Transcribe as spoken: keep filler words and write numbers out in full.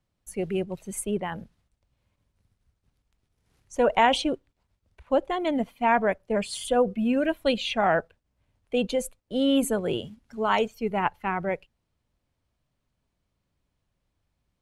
so you'll be able to see them. So as you put them in the fabric, they're so beautifully sharp. They just easily glide through that fabric.